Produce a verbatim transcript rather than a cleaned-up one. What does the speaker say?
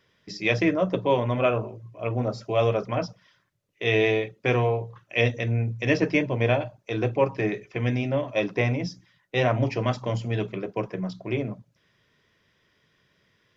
y así, ¿no? Te puedo nombrar algunas jugadoras más. Eh, pero en, en- en ese tiempo, mira, el deporte femenino, el tenis, era mucho más consumido que el deporte masculino.